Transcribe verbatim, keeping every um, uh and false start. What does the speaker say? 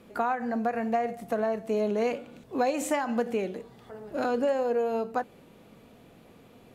Card number ரெண்டாயிரத்தி தொள்ளாயிரத்தி ஏழு, வயசு ஐம்பத்தி ஏழு. அது ஒரு பத்